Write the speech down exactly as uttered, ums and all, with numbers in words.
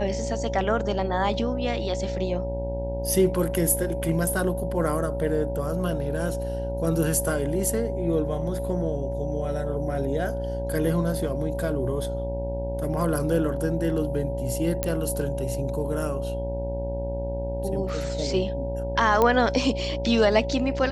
A veces hace calor, de la nada lluvia y hace frío. Sí, porque este- el clima está loco por ahora, pero de todas maneras, cuando se estabilice y volvamos como, como a la normalidad, Cali es una ciudad muy calurosa. Estamos hablando del orden de los veintisiete a los treinta y cinco grados. Siempre es Uf, sí. calorcito. Ah, bueno, igual aquí en mi pueblo